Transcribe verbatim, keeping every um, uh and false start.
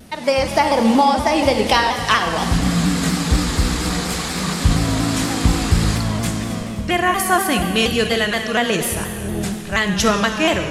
de estas hermosas y delicadas aguas. Terrazas en medio de la naturaleza. Rancho Amaquero.